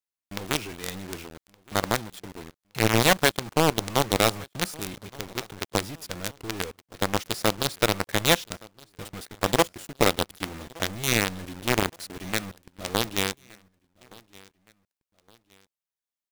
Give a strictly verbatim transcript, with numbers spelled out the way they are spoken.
мы выжили, и они выживут. Нормально все будет. И у меня по этому поводу много разных мыслей, и как будто бы позиция моя плывет. Потому что, с одной стороны, конечно, в смысле, подростки суперадаптивны. Они навигируют к современным технологиям,